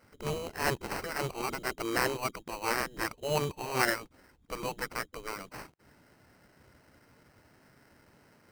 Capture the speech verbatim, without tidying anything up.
He has decided an order that the landlord to provide their own oil to lubricate the wheels.